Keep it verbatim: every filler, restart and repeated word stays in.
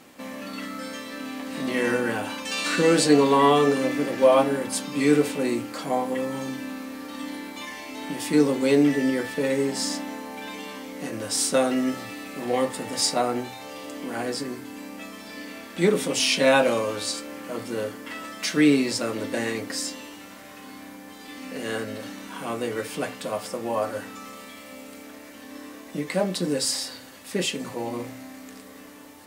And you're uh, cruising along over the water. It's beautifully calm. You feel the wind in your face and the sun, the warmth of the sun rising. Beautiful shadows of the trees on the banks and how they reflect off the water. You come to this fishing hole,